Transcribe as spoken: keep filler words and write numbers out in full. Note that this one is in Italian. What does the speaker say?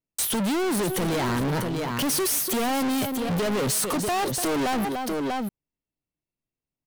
studioso italiano che sostiene di aver scoperto la